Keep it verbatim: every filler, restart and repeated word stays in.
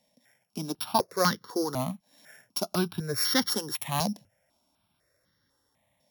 in the top right corner to open the Settings tab,